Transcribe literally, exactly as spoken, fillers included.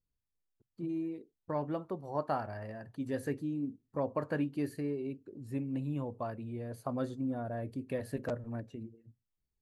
कि प्रॉब्लम तो बहुत आ रहा है यार, कि जैसे कि प्रॉपर तरीके से एक जिम नहीं हो पा रही है, समझ नहीं आ रहा है कि कैसे करना चाहिए।